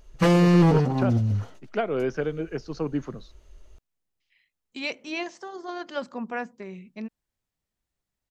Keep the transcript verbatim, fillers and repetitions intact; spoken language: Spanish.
Y claro, debe ser en estos audífonos. ¿Y, y estos dónde te los compraste? ¿En